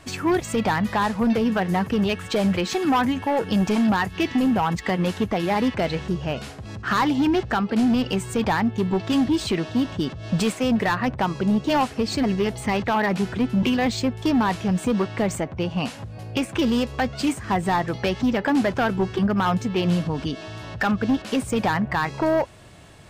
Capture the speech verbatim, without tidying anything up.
मशहूर sedan car Hyundai Verna के next generation model को इंडियन मार्केट में लॉन्च करने की तैयारी कर रही है। हाल ही में कंपनी ने इस सेडान की बुकिंग भी शुरू की थी, जिसे ग्राहक कंपनी के ऑफिशियल वेबसाइट और अधिकृत डीलरशिप के माध्यम से बुक कर सकते हैं। इसके लिए पच्चीस हजार रूपए की रकम बतौर बुकिंग अमाउंट देनी होगी। कंपनी इस सेडान कार को